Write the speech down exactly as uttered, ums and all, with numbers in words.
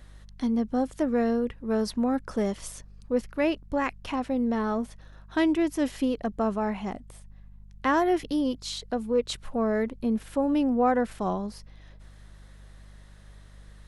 And above the road rose more cliffs, with great black cavern mouths hundreds of feet above our heads, out of each of which poured in foaming waterfalls